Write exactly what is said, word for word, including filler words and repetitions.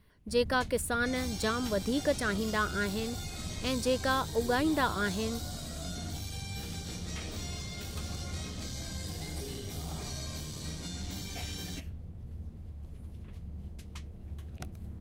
जेका किसान जाम वधीक चाहींदा आहिनि ऐं जेका उॻाईंदा आहिनि।